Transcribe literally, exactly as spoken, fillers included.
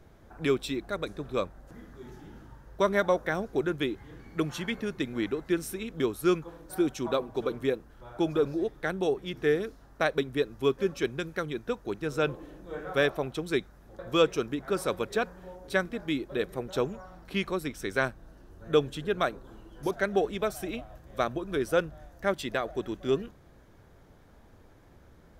điều trị các bệnh thông thường. Qua nghe báo cáo của đơn vị, đồng chí Bí thư Tỉnh ủy Đỗ Tiến Sĩ biểu dương sự chủ động của bệnh viện cùng đội ngũ cán bộ y tế tại bệnh viện vừa tuyên truyền nâng cao nhận thức của nhân dân về phòng chống dịch, vừa chuẩn bị cơ sở vật chất, trang thiết bị để phòng chống khi có dịch xảy ra. Đồng chí nhấn mạnh, mỗi cán bộ y bác sĩ và mỗi người dân theo chỉ đạo của Thủ tướng